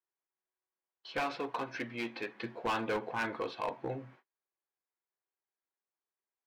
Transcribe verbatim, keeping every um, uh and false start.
He also contributed to Quando Quango's album.